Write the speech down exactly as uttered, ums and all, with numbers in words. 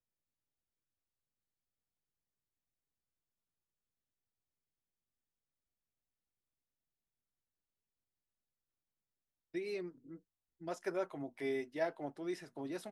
Sí, m- más que nada como que ya, como tú dices, como ya es